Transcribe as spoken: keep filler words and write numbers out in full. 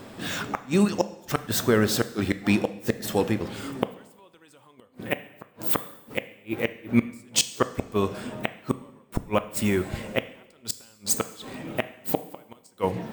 Are you all trying to square a circle here, be all things to all people? Well, first of all, there is a hunger for, for a, a message for people who are like you. And you have to understand that uh, four or five months ago,